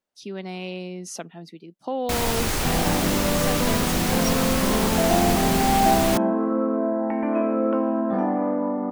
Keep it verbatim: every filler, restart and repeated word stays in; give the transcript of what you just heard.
Q and A's. Sometimes we do polls.